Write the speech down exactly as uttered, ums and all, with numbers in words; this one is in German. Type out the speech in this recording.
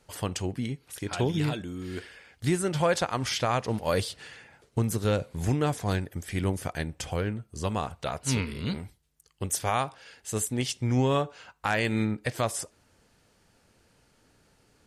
von Tobi. Was geht, Tobi? Hallo. Wir sind heute am Start, um euch unsere wundervollen Empfehlungen für einen tollen Sommer darzulegen. Mhm. Und zwar ist das nicht nur ein etwas